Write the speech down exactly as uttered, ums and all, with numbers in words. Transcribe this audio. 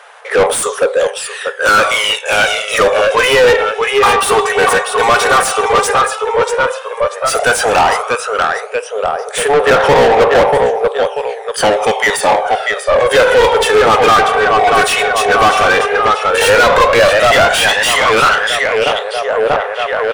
chiop suflete. E o bucurie absolut imensă. Imaginați-vă, imaginați-vă, imaginați-vă, sunteți în rai, sunteți în rai, sunteți în rai. Și nu vii acolo un nepot, sau un copil, sau un copil, sau nu vii acolo pe cineva drag, cineva vecin, cineva care era apropiat, și era, și era, și era, și era.